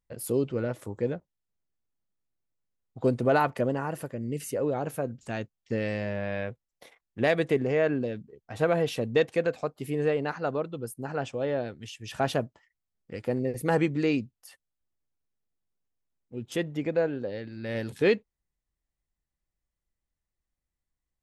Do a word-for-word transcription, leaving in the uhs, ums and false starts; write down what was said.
صوت ولف وكده. وكنت بلعب كمان، عارفه كان نفسي قوي، عارفه بتاعت آه، لعبه اللي هي اللي شبه الشداد كده، تحطي فيه زي نحله برضو، بس نحله شويه مش مش خشب. كان اسمها بي بليد. وتشدي كده ال- ال- الخيط.